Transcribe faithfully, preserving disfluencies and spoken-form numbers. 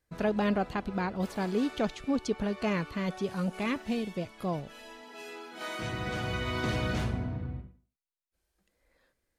ត្រូវបានរដ្ឋាភិបាលអូស្ត្រាលីចុះឈ្មោះជាផ្លូវការថាជាអង្គការភេរវករ